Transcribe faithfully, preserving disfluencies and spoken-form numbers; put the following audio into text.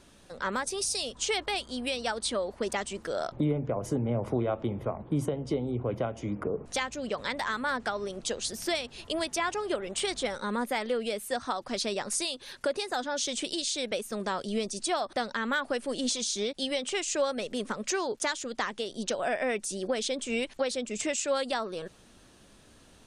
阿嬷清醒，却被医院要求回家居隔。医院表示没有负压病房，医生建议回家居隔。家住永安的阿嬷高龄九十岁，因为家中有人确诊，阿嬷在六月四号快筛阳性，隔天早上失去意识，被送到医院急救。等阿嬷恢复意识时，医院却说没病房住，家属打给一九二二及卫生局，卫生局却说要联。